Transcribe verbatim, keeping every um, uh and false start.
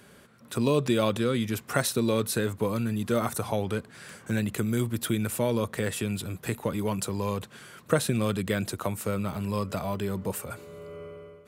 To load the audio, you just press the load save button and you don't have to hold it, and then you can move between the four locations and pick what you want to load, pressing load again to confirm that and load that audio buffer.